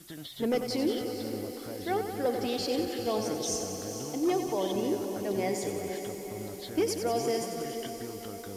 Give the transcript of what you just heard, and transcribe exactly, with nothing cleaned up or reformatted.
Number two, throat flotation process. A new body known as this process